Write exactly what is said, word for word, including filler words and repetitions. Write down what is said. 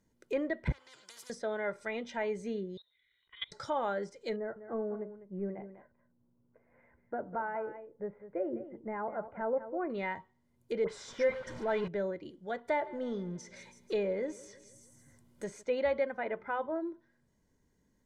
independent business owner or franchisee caused in their own unit. But by the state now of California, it is strict liability. What that means is the state identified a problem,